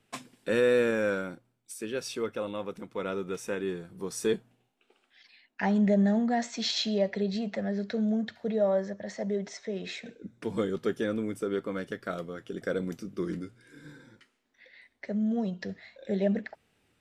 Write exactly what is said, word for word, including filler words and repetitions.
É... Você já assistiu aquela nova temporada da série Você? Ainda não assisti, acredita? Mas eu tô muito curiosa pra saber o desfecho. Pô, eu tô querendo muito saber como é que acaba. Aquele cara é muito doido. Fica muito. Eu lembro que